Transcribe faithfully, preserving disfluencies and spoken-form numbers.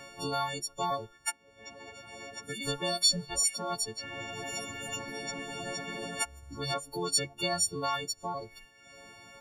Light bulb. Reproduction has started. We have got a gas light bulb.